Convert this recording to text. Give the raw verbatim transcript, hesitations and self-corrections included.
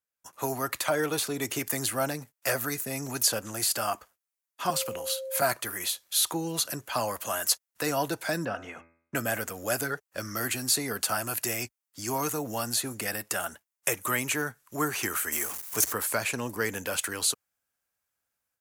who work tirelessly to keep things running, everything would suddenly stop. Hospitals, factories, schools, and power plants, they all depend on you. No matter the weather, emergency, or time of day, you're the ones who get it done. At Grainger, we're here for you with professional-grade industrial support.